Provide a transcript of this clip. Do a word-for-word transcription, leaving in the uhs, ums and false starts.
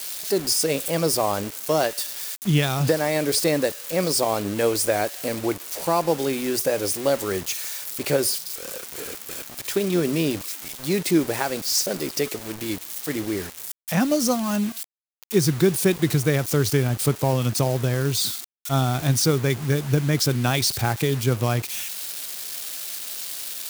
to say Amazon, but yeah, then I understand that Amazon knows that and would probably use that as leverage, because uh, between you and me, YouTube having Sunday Ticket would be pretty weird. Amazon is a good fit because they have Thursday Night Football and it's all theirs. Uh, and so they that, that makes a nice package of like,